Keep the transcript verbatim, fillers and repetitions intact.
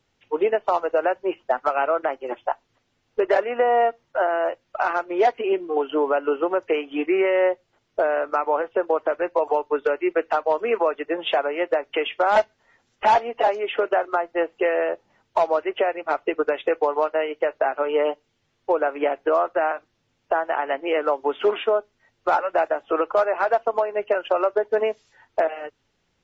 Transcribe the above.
مسئولین سهام عدالت نیستن و قرار نگرفتن. به دلیل اهمیت این موضوع و لزوم پیگیری مباحث مرتبط با واگذاری به تمامی واجدین شرایط در کشور، طرحی تهیه شد در مجلس که آماده کردیم. هفته گذشته به عنوان یکی از طرح‌های اولویت دار در صحن علنی اعلام وصول شد و الان در دستور کار. هدف ما اینه که انشاءالله بتونیم